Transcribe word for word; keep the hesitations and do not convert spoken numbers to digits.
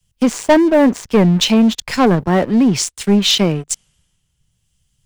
His sunburnt skin changed color by at least three shades.